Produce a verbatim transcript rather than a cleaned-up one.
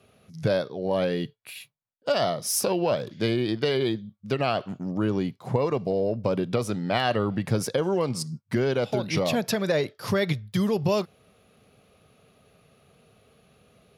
that like, yeah, so what? They they they're not really quotable, but it doesn't matter because everyone's good at Hold, their job. You're trying to tell me that Craig Doodlebug